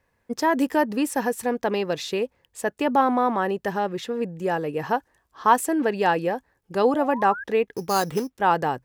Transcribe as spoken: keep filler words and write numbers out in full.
पञ्चाधिक द्विसहस्रं तमे वर्षे सत्यबामा मानितः विश्वविद्यालयः हासन् वर्याय गौरव डॉक्टरेट् उपाधिं प्रादात्।